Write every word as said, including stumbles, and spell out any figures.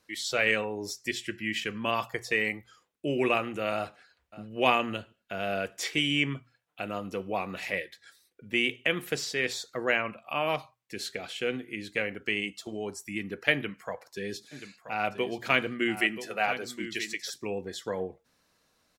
sales, distribution, marketing, all under one uh, team and under one head. The emphasis around our discussion is going to be towards the independent properties, independent properties uh, but we'll kind of move uh, into that we'll as we just explore this role.